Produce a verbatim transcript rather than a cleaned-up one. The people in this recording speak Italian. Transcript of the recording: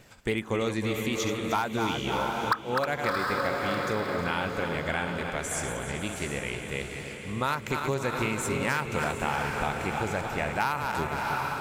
Pericolosi difficili, vado io. Ora che avete capito un'altra mia grande passione, vi chiederete: ma che cosa ti ha insegnato la talpa? Che cosa ti ha dato?